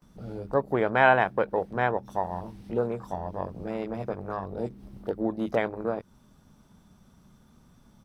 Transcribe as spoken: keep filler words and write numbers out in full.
อืมก็คุยกับแม่แล้วแหละเปิดอกแม่บอกขอเรื่องนี้ขอแบบไม่ไม่ให้ไปเมืองนอกเฮ้ยแต่กูดีใจกับมึงด้วย